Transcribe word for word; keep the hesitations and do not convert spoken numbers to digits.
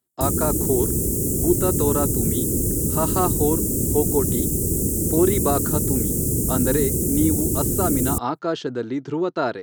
ಆಕಾ Khor, ಬೂತಾ Tora ತುಮಿ, ಹಹಾ ಹೋರ್ ಹೊಕೋಟಿ, ಪೋರಿಭಾಖಾ ತುಮಿ ಅಂದರೆ ನೀವು ಅಸ್ಸಾಮಿನ ಆಕಾಶದಲ್ಲಿ ಧೃವತಾರೆ.